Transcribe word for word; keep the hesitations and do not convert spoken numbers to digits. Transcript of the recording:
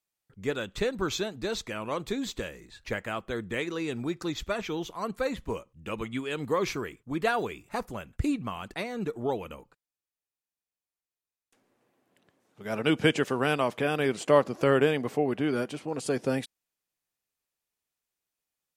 Get a ten percent discount on Tuesdays. Check out their daily and weekly specials on Facebook. W M Grocery, Wedowee, Heflin, Piedmont, and Roanoke. We got a new pitcher for Randolph County to start the third inning. Before we do that, just want to say thanks